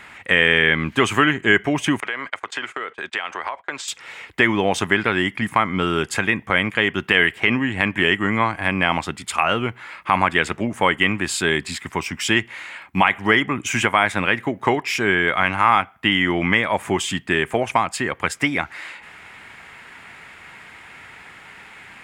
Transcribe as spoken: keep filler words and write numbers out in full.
Øh, det var selvfølgelig øh, positivt for dem at få tilført DeAndre Hopkins. Derudover så vælter det ikke ligefrem med talent på angrebet. Derrick Henry, han bliver ikke yngre, han nærmer sig de tredive. Ham har de altså brug for igen, hvis øh, de skal få succes. Mike Vrabel synes jeg faktisk er en rigtig god coach, øh, og han har det jo med at få sit øh, forsvar til at præstere.